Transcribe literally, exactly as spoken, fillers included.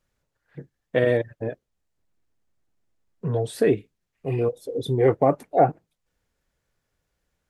É, não sei. O meu, o meu é quatro K.